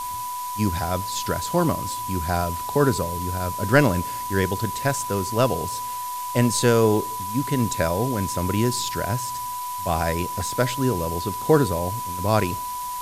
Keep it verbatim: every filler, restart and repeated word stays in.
you have stress hormones, you have cortisol, you have adrenaline. You're able to test those levels. And so you can tell when somebody is stressed by especially the levels of cortisol in the body.